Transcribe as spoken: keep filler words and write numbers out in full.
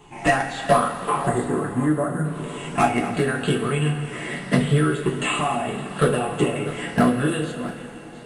that spot. I hit the review button, I hit Dinner Cape Arena, and here's the tide for that day. Now this one.